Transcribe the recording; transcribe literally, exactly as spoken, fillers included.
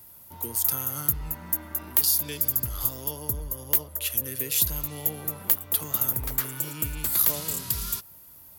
گفتن مثل اینها که نوشتم و تو هم میخوای.